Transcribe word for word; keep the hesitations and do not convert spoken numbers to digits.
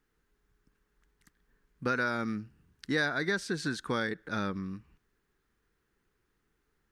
But um, yeah, I guess this is quite um,